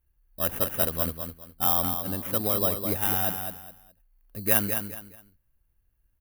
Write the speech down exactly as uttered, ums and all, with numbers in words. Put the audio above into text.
or a subset of them. Um, and then similar, like we had, again,